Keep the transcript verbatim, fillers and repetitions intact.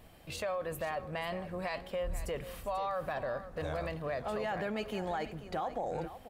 Showed is that men who had kids did far better than yeah. women who had children. Oh yeah, they're making like double.